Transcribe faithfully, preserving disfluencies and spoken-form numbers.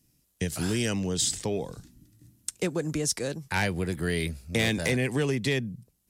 if Liam was Thor. It wouldn't be as good. I would agree. And that. and it really did